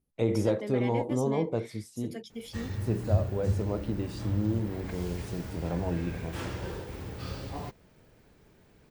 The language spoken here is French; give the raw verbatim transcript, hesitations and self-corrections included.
Tu as été mal à Exactement. l'aise, Non, non, mais pas de c'est souci. toi qui définis. C'est ça, ouais, c'est moi qui définis, donc euh, c'est c'est vraiment libre en fait.